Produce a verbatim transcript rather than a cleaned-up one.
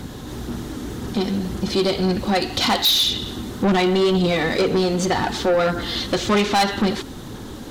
And if you didn't quite catch what I mean here, it means that for the forty-five point